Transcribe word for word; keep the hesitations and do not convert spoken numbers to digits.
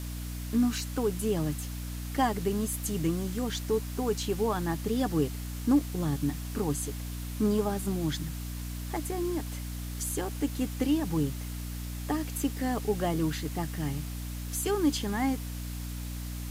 Но что делать? Как донести до нее, что то, чего она требует, ну ладно, просит, невозможно. Хотя нет, все-таки требует. Тактика у Галюши такая. Все начинает